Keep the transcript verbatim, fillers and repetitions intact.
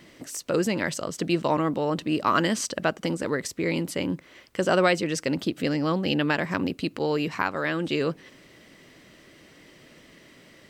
exposing ourselves, to be vulnerable and to be honest about the things that we're experiencing, because otherwise you're just going to keep feeling lonely no matter how many people you have around you.